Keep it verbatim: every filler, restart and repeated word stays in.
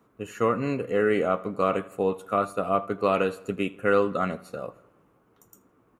The shortened, airy epiglottic folds cause the epiglottis to be curled on itself.